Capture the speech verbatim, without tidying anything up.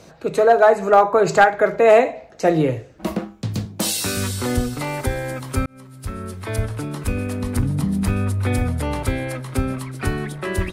तो चलो guys vlog को स्टार्ट करते हैं, चलिए।